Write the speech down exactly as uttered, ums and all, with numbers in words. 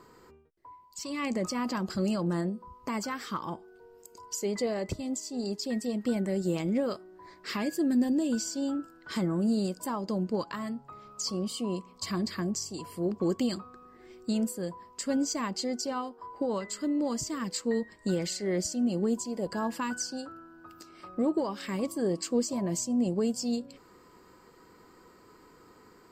亲爱的家长朋友们，大家好。随着天气渐渐变得炎热，孩子们的内心很容易躁动不安，情绪常常起伏不定。因此，春夏之交或春末夏初也是心理危机的高发期。如果孩子出现了心理危机，